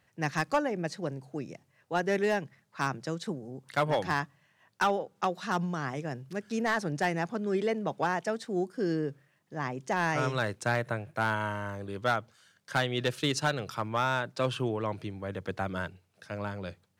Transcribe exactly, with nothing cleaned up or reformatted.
นะคะก็เลยมาชวนคุยว่าด้วยเรื่องความเจ้าชู้นะคะเอาเอาความหมายก่อนเมื่อกี้น่าสนใจนะเพราะนุ้ยเล่นบอกว่าเจ้าชู้คือหลายใจความหลายใจต่างๆหรือแบบใครมี definition ของคำว่าเจ้าชู้ลองพิมพ์ไว้เดี๋ยวไปตามอ่านข้างล่างเลย